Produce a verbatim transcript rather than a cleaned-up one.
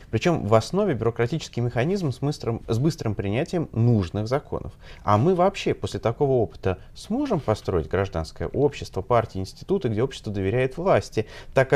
Причем в основе бюрократический механизм с быстрым, с быстрым принятием нужных законов. А мы вообще после такого опыта сможем построить гражданское общество, партии, институты, где общество доверяет власти, так